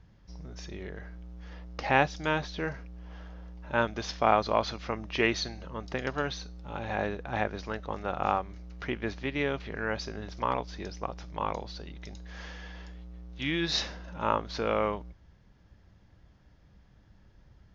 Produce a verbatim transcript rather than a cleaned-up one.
let's see here, Taskmaster. Um, this file is also from Jason on Thingiverse. I had I have his link on the um, previous video if you're interested in his models. He has lots of models that you can use. Um, so